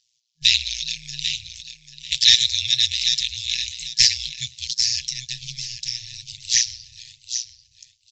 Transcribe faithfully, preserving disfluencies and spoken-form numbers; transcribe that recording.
Vengono dal maligno, dal maligno. E credo che umanamente noi siamo più portati a determinate emozioni.